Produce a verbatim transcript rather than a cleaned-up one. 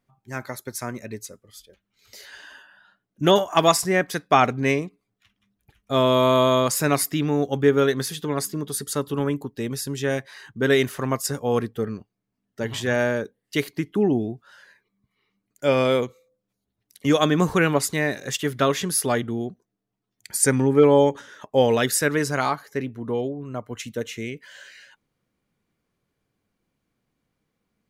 nějaká speciální edice prostě. No a vlastně před pár dny uh, se na Steamu objevily, myslím, že to bylo na Steamu, to si psal tu novinku ty, myslím, že byly informace o Returnu. Takže těch titulů uh, jo a mimochodem vlastně ještě v dalším slajdu se mluvilo o live service hrách, které budou na počítači.